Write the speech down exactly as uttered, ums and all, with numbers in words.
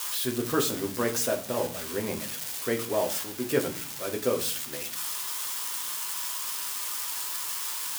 To the person who breaks that bell by ringing it, great wealth will be given by the ghost of me.